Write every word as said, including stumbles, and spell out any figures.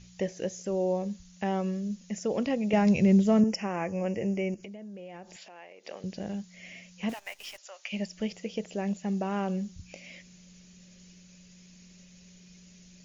das ist so, ähm, ist so untergegangen in den Sonntagen und in den in der Mehrzeit. Und äh, ja, da merke ich jetzt so, okay, das bricht sich jetzt langsam Bahn.